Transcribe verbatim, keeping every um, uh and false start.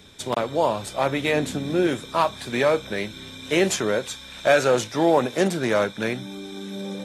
light was, I began to move up to the opening, enter it. As I was drawn into the opening,